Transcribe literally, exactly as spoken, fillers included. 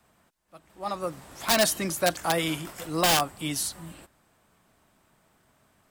But one of the finest things that I love is